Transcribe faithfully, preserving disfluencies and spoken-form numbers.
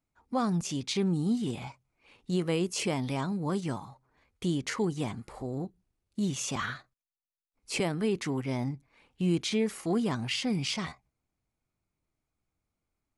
忘己之迷也，以为犬良我有，抵触眼仆，亦狭。犬为主人，与之抚养甚善。